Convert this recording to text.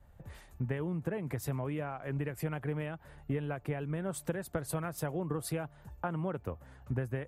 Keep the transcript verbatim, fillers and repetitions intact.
de un tren que se movía en dirección a Crimea y en la que al menos tres personas, según Rusia, han muerto desde